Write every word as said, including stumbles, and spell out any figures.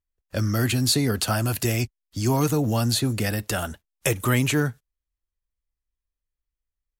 Emergency or time of day, you're the ones who get it done. At Grainger,